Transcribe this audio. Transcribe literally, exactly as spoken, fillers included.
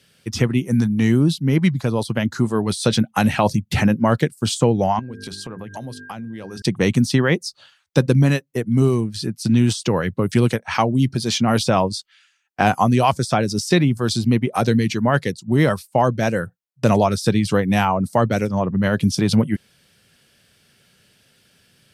activity in the news, maybe because also Vancouver was such an unhealthy tenant market for so long with just sort of like almost unrealistic vacancy rates that the minute it moves, it's a news story. But if you look at how we position ourselves uh, on the office side as a city versus maybe other major markets, we are far better than a lot of cities right now and far better than a lot of American cities. And what you